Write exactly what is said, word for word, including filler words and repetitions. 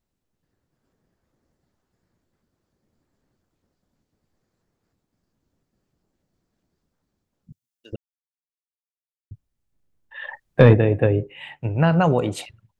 对对对，嗯，那那我以前